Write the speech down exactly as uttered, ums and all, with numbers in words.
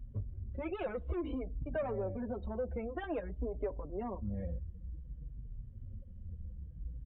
되게 열심히 뛰더라고요. 그래서 저도 굉장히 열심히 뛰었거든요. 네.